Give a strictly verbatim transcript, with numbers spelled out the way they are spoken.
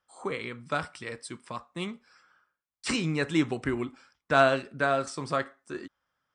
skev verklighetsuppfattning kring ett Liverpool där, där som sagt